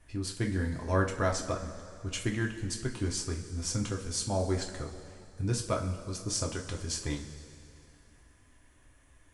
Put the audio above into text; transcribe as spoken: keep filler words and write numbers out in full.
He was figuring a large brass button, which figured conspicuously in the center of his small waistcoat, and this button was the subject of his theme.